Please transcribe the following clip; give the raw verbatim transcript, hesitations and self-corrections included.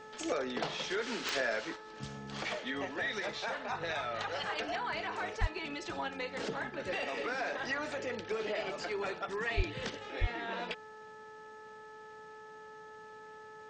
Well, you shouldn't have. You really shouldn't have. I know. I had a hard time getting Mister Wanamaker to part with it. I'll bet. Use it in good hands. You were great. Yeah.